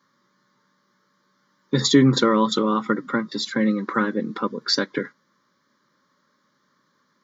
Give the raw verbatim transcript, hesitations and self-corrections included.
The students are also offered apprentice training in private and public sector.